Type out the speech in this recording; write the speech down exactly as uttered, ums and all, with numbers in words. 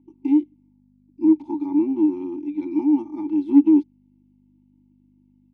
Et nous programmons euh, également un réseau de